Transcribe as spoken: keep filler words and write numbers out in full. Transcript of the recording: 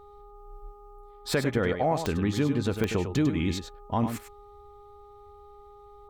Secretary Austin resumed his official duties on